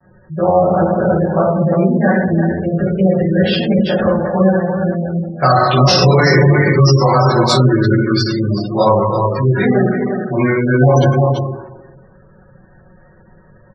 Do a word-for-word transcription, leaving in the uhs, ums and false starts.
до Так, тому що коли дуже багато працюють з постійно сплави клітини, вони не можуть